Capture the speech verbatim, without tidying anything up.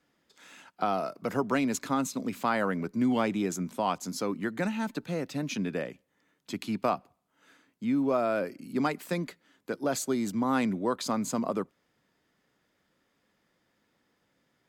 Uh, but her brain is constantly firing with new ideas and thoughts, and so you're going to have to pay attention today to keep up. You, uh, you might think that Leslie's mind works on some other